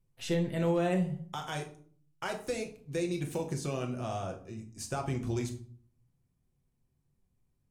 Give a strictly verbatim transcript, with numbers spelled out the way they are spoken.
in a way? I I think they need to focus on uh, stopping police